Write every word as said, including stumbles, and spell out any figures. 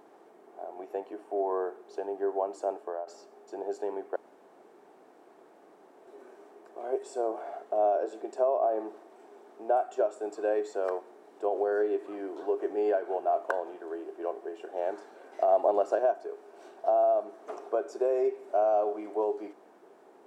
Um, we thank you for sending your one Son for us. It's in his name we pray. Alright, so uh, as you can tell, I am not Justin today, so don't worry if you look at me. I will not call on you to read if you don't raise your hand, um, unless I have to. Um, but today uh, we will be